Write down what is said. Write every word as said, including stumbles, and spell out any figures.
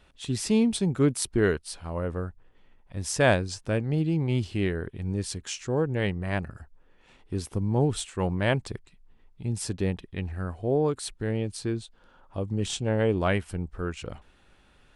She seems in good spirits, however, and says that meeting me here in this extraordinary manner is the most romantic incident in her whole experiences of missionary life in Persia.